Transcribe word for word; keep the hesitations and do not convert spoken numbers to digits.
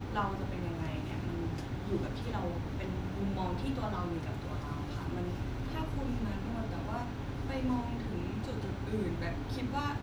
เราจะเป็นยังไงเนี่ยมันอยู่กับที่เราเป็นมุมมองที่ตัวเราอยู่กับตัวเราค่ะมันถ้าคุณนั้นแต่ว่าไปมองถึงจุดอื่นแบบคิดว่า